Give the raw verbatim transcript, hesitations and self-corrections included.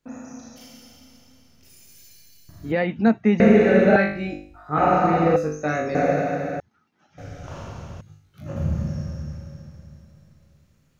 या इतना तेजी से चल रहा है कि हाथ नहीं ले सकता है मेरा।